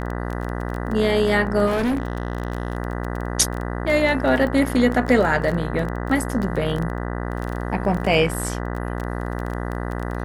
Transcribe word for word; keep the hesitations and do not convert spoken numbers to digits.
E aí agora? E aí agora minha filha tá pelada, amiga. Mas tudo bem. Acontece.